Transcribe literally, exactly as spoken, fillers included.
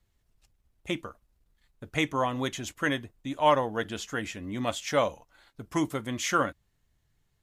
Paper. The paper on which is printed the auto registration you must show, the proof of insurance,